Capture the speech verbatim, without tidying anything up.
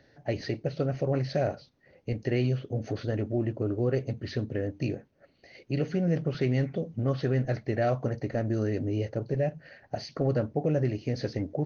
hay seis personas formalizadas, entre ellos un funcionario público del Gore en prisión preventiva. Y los fines del procedimiento no se ven alterados con este cambio de medida cautelar, así como tampoco las diligencias en curso